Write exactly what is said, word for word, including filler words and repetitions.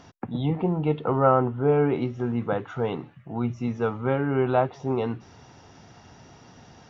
You can get around very easily by train, which is a very relaxing and